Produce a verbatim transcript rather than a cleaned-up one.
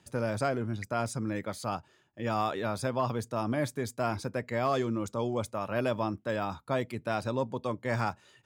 säilymisestä S M-liigassa ja, ja se vahvistaa Mestistä, se tekee A-junnuista uudestaan relevantteja, kaikki tämä, se loputon kehä,